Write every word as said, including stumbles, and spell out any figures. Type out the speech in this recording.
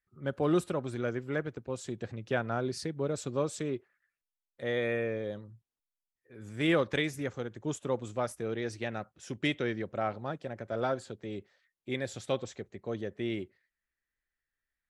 Με πολλούς τρόπους δηλαδή. Βλέπετε πως η τεχνική ανάλυση μπορεί να σου δώσει ε, δύο-τρεις διαφορετικούς τρόπους βάσει θεωρίας για να σου πει το ίδιο πράγμα και να καταλάβεις ότι είναι σωστό το σκεπτικό γιατί